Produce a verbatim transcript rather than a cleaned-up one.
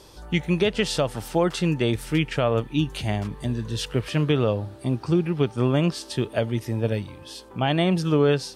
You can get yourself a fourteen day free trial of Ecamm in the description below, included with the links to everything that I use. My name's Louis,